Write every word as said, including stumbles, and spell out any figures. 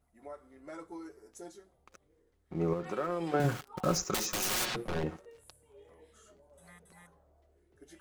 You want your medical attention? Мелодрамы, остросюжетные.